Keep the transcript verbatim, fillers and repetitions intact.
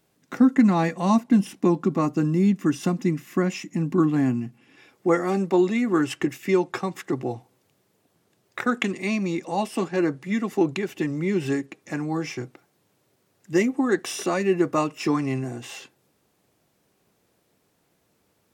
Kirk and I often spoke about the need for something fresh in Berlin, where unbelievers could feel comfortable. Kirk and Amy also had a beautiful gift in music and worship. They were excited about joining us.